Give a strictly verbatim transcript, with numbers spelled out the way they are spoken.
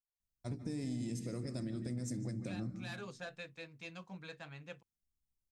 arte y espero que también lo tengas en cuenta, Cla- ¿no? claro, o sea, te, te entiendo completamente.